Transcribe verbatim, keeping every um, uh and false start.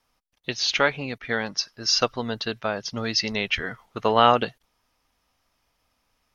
Its striking appearance is supplemented by its noisy nature, with a loud